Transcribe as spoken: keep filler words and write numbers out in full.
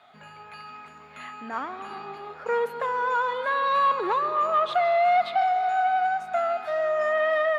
На хрустальном ложе чистоты